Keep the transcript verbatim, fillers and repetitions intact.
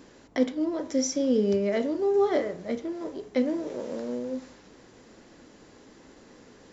I don't know what to say I don't know what I don't know I don't know